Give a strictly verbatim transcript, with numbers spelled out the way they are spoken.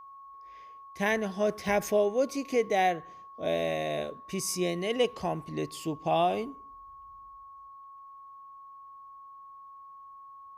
تنها تفاوتی که در پی سی ان ال کامپلت سوپاین